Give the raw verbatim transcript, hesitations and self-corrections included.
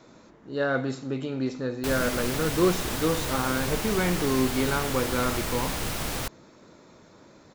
Yeah, bus baking business. Yeah, like you know those those. Uh, have you went to Geylang Bazaar before?